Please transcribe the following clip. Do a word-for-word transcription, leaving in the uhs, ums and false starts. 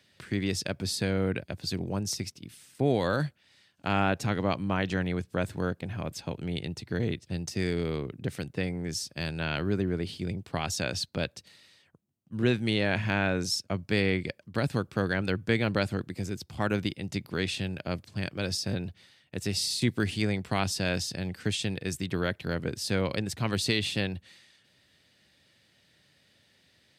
previous episode, episode one sixty-four, uh, talk about my journey with breathwork and how it's helped me integrate into different things and a really, really healing process. But Rythmia has a big breathwork program. They're big on breathwork because it's part of the integration of plant medicine. It's a super healing process, and Christian is the director of it. So in this conversation,